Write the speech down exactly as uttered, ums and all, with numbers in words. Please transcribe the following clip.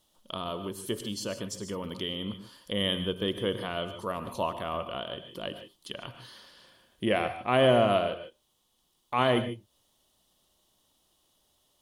uh, with fifty seconds to go in the game, and that they could have ground the clock out. I, I yeah, yeah. I, uh, I,